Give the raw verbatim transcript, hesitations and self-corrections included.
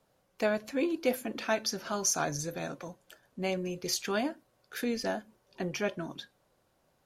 There are three different types of hull sizes available, namely destroyer, cruiser, and dreadnought.